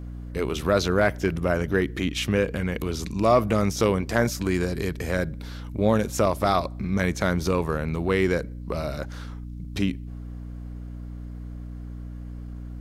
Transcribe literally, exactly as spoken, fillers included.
It was resurrected by the great Pete Schmidt, and it was loved on so intensely that it had worn itself out many times over. And the way that uh, Pete